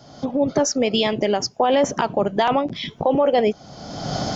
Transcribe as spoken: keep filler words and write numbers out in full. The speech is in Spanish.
juntas mediante las cuales acordaban cómo organizar